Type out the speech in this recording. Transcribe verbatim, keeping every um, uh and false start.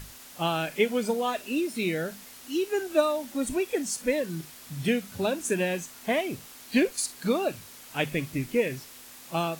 Uh, it was a lot easier, even though, because we can spin Duke Clemson as, hey, Duke's good. I think Duke is. Uh,